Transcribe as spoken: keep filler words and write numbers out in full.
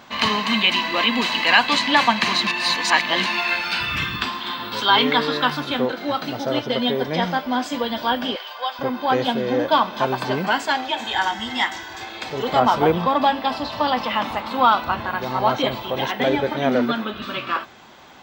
menjadi dua ribu tiga ratus delapan puluh sembilan saat lalu. Selain kasus-kasus yang terkuak di publik dan yang tercatat masih banyak lagi ribuan perempuan yang bungkam atas kekerasan yang dialaminya, terutama bagi korban kasus pelecehan seksual lantaran khawatir tidak adanya perlindungan bagi mereka.